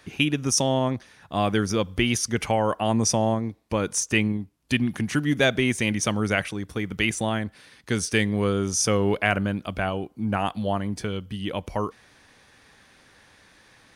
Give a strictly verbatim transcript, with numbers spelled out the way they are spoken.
hated the song. Uh, there's a bass guitar on the song, but Sting didn't contribute that bass. Andy Summers actually played the bass line because Sting was so adamant about not wanting to be a part.